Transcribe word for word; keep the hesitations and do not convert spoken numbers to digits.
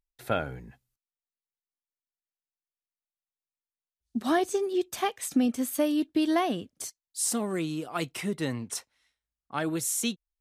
phone. Why didn't you text me to say you'd be late? Sorry, I couldn't. I was seeking